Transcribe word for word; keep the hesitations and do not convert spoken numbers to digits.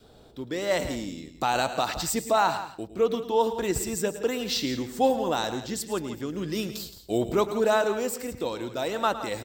B R. Para participar, o produtor precisa preencher o formulário disponível no link ou procurar o escritório da Emater